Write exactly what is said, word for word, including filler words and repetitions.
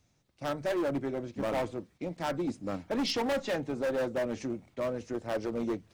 کمتر یاری پیدا میشه که فارس رو، این طبیعی است. ولی شما چه انتظاری از دانشجو دانشجو ترجمه یک